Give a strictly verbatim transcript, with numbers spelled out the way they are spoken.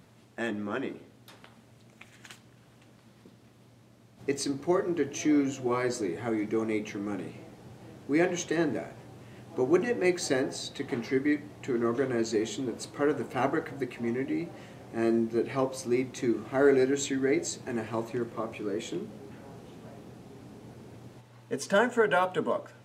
and money. It's important to choose wisely how you donate your money. We understand that. But wouldn't it make sense to contribute to an organization that's part of the fabric of the community and that helps lead to higher literacy rates and a healthier population? It's time for Adopt-A-Book,